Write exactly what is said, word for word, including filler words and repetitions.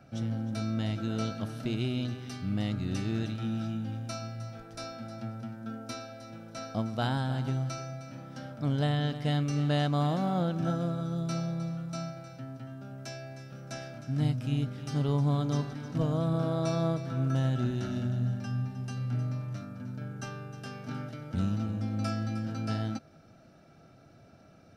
Csend megöl, a fény megőrít. A vágyak a lelkembe marnak, neki rohanok vakmerő.